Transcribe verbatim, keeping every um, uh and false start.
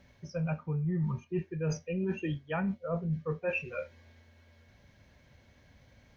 ist ein Akronym und steht für das englische Young Urban Professional.